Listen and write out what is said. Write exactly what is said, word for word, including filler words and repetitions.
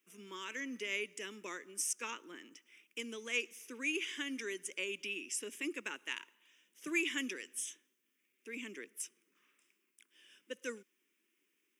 of modern-day Dumbarton, Scotland, in the late three hundreds A D. So think about that. three hundreds. three hundreds. But the